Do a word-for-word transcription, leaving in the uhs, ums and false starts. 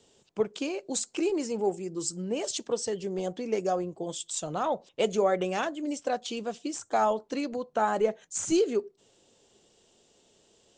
Porque os crimes envolvidos neste procedimento ilegal e inconstitucional é de ordem administrativa, fiscal, tributária, civil